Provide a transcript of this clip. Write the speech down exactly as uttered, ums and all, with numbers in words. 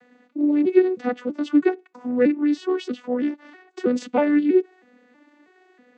when you get in touch with us, we've got great resources for you to inspire you